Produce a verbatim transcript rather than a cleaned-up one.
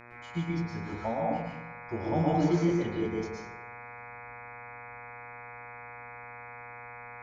Suivez ce boomerang pour rembourser cette dette.